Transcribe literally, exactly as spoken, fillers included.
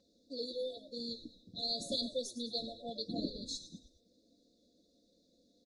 leader of the uh, centrist New Democratic Coalition.